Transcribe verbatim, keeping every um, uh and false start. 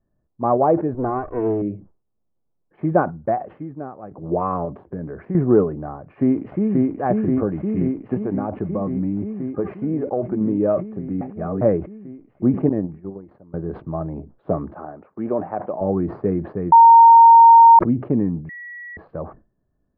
My wife is not a, she's not bad, she's not like wild spender. She's really not. She She's she, actually she, pretty she, cheap, she, just a notch above she, me, she, but she's opened me up to be, hey, we can enjoy some of this money sometimes. We don't have to always save, save. We can enjoy stuff.